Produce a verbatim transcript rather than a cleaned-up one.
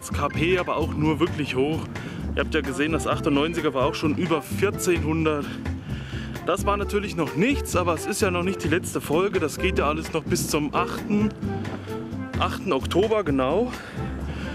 Das K P aber auch nur wirklich hoch. Ihr habt ja gesehen, das achtundneunziger war auch schon über vierzehnhundert. Das war natürlich noch nichts, aber es ist ja noch nicht die letzte Folge. Das geht ja alles noch bis zum achten Oktober, genau.